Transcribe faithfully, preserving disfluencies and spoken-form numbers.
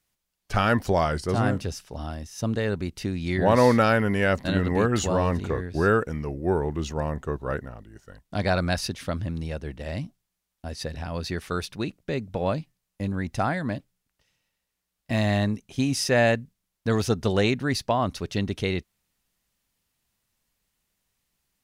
Time flies, doesn't Time it? Time just flies. Someday it'll be two years. one oh nine in the afternoon. Where is Ron years. Cook? Where in the world is Ron Cook right now, do you think? I got a message from him the other day. I said, how was your first week, big boy, in retirement? And he said there was a delayed response, which indicated